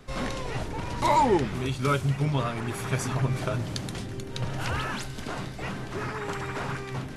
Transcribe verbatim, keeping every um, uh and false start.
Oh, wenn ich Leuten einen Bumerang in die Fresse hauen kann.